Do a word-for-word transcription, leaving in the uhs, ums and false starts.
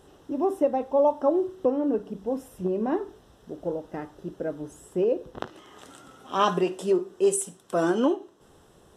E você vai colocar um pano aqui por cima. Vou colocar aqui pra você. Abre aqui esse pano.